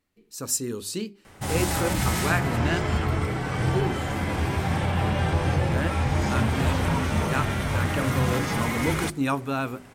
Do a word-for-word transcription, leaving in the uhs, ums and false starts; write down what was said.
Ça, c'est aussi être, avoir les mains rouges. Hein? Quand on ne peut pas